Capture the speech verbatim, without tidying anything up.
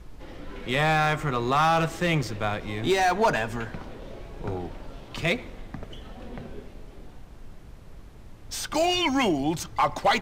Yeah, I've heard a lot of things about you. Yeah, whatever. Okay. School rules are quite